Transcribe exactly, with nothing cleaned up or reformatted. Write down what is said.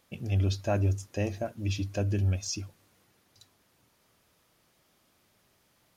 Nello Stadio Azteca di Città del Messico.